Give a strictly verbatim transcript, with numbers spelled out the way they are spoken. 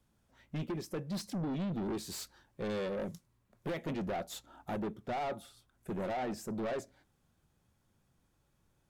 em que ele está distribuindo esses é, pré-candidatos a deputados federais, estaduais,